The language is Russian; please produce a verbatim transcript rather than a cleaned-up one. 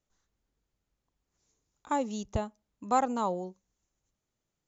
авито барнаул